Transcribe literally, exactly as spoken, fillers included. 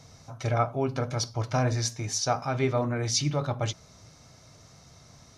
La lettera, oltre a trasportare se stessa, aveva una residua capacità